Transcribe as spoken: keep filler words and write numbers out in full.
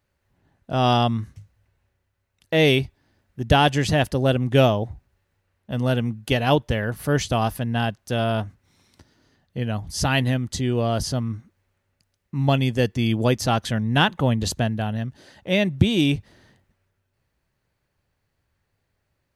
Um, A, the Dodgers have to let him go and let him get out there first off and not, uh, you know, sign him to uh, some money that the White Sox are not going to spend on him. And B,